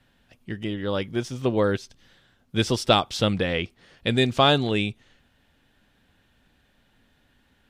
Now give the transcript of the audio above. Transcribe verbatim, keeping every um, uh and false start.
You're you're like, this is the worst. This will stop someday. And then finally,